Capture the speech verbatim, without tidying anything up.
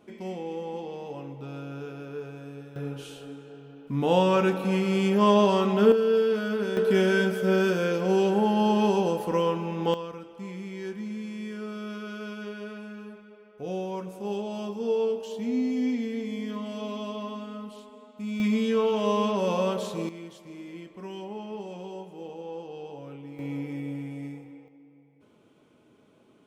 Μαρκιάνε και Θεόφρον μαρτύριε, Ορθοδοξίας, Ιας εις τη προβολή.